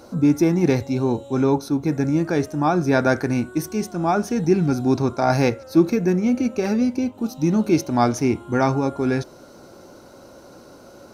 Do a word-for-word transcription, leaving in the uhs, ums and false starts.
बेचैनी रहती हो वो लोग सूखे धनिया का इस्तेमाल ज्यादा करें। इसके इस्तेमाल से दिल मजबूत होता है। सूखे धनिया के कहवे के कुछ दिनों के इस्तेमाल से बढ़ा हुआ कोलेस्ट्रॉल